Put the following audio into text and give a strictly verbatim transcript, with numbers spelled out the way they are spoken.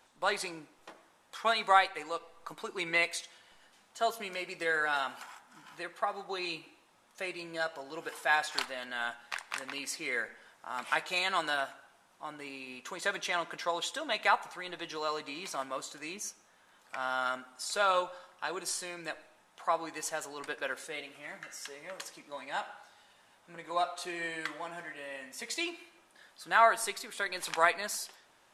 blazing pretty bright. They look completely mixed. Tells me maybe they're um, they're probably fading up a little bit faster than uh, than these here. Um, I can on the on the twenty-seven channel controller still make out the three individual L E Ds on most of these. Um, so I would assume that probably this has a little bit better fading here. Let's see here. Let's keep going up. I'm going to go up to one hundred sixty. So now we're at sixty. We're starting to get some brightness.